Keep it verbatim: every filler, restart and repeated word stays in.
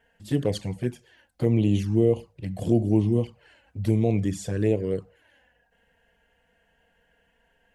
compliqué parce qu'en fait, comme les joueurs, les gros gros joueurs demandent des salaires euh,